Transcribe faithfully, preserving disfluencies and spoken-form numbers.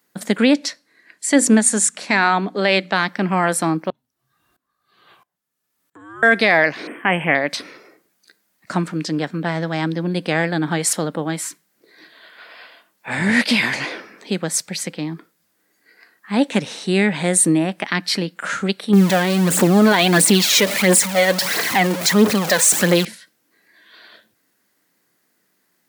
of the grate, says Missus Cam, laid back and horizontal. Her girl, I heard. I come from Dungiven, by the way. I'm the only girl in a house full of boys. Her girl, he whispers again. I could hear his neck actually creaking down the phone line as he shook his head in total disbelief.